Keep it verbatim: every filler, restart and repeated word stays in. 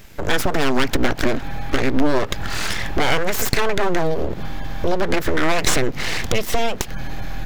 That's one thing I liked about the, the book. But, and this is kind of going to go a little bit different direction. Do you think